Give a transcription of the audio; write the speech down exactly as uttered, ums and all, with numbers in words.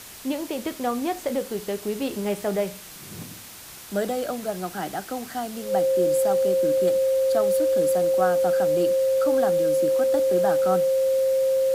Những tin tức nóng nhất sẽ được gửi tới quý vị ngay sau đây. Mới đây, ông Đoàn Ngọc Hải đã công khai minh bạch tiền sao kê từ thiện trong suốt thời gian qua và khẳng định không làm điều gì khuất tất với bà con.